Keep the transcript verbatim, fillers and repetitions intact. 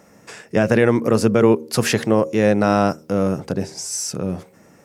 Já tady jenom rozeberu, co všechno je na, tady